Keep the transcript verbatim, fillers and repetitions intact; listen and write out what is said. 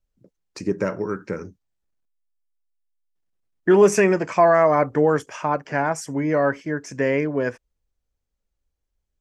to get that work done. You're listening to the Colorado Outdoors podcast. We are here today with